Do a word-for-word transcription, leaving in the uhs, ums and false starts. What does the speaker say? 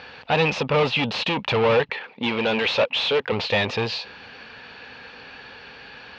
I didn't suppose you'd stoop to work, even under such circumstances.